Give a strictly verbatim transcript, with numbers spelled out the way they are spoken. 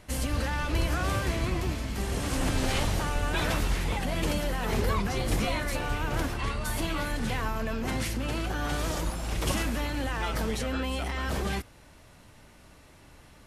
Jimmy